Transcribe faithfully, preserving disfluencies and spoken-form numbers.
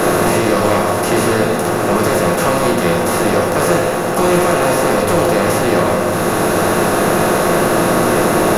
是的话，其实我们在讲创意点是有，但是工业范呢是有重点是有。